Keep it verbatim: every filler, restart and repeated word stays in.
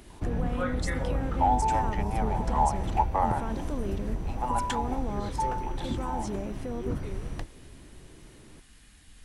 The way in which the caravans traveled through the desert, in front of the leader, with Dorn aloft, and brazier filled with